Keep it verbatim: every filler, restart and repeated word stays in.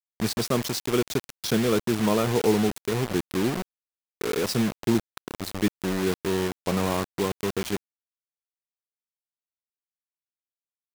My jsme se tam přestěhovali před třemi lety z malého olomouckého bytu. Já jsem kluk z bytu jako paneláku a to, takže